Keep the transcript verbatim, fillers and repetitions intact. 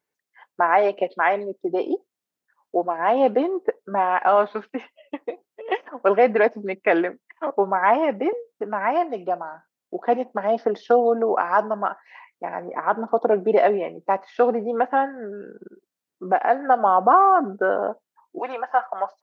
معايا كانت معايا من ابتدائي، ومعايا بنت مع اه شفتي ولغايه دلوقتي بنتكلم. ومعايا بنت معايا من الجامعه، وكانت معايا في الشغل، وقعدنا مع يعني قعدنا فتره كبيره قوي، يعني بتاعت الشغل دي مثلا بقالنا مع بعض قولي مثلا خمستاشر